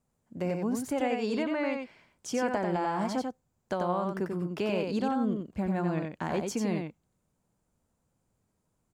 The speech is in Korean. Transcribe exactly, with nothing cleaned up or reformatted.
네, 네 몬스테라에게 이름을 지어달라 하셨던 그분께 이런 별명을, 아, 애칭을